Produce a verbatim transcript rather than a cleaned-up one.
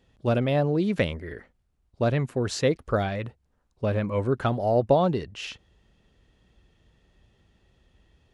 Let a man leave anger. Let him forsake pride. Let him overcome all bondage.